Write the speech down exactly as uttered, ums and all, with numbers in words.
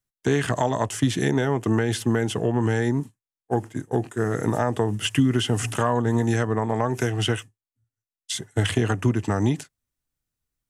tegen alle advies in. Hè, want de meeste mensen om hem heen, ook, die, ook uh, een aantal bestuurders en vertrouwelingen, die hebben dan al lang tegen me gezegd, Gerard, doe dit nou niet.